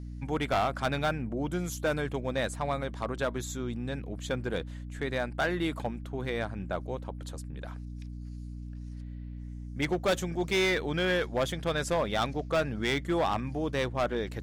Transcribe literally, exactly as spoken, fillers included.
안보리가 가능한 모든 수단을 동원해 상황을 바로잡을 수 있는 옵션들을 최대한 빨리 검토해야 한다고 덧붙였습니다. 미국과 중국이 오늘 워싱턴에서 양국 간 외교 안보 대화를 개최했습니다.